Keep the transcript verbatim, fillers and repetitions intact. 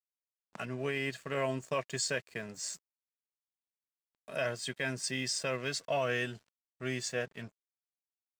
and wait for around thirty seconds. As you can see, service oil reset in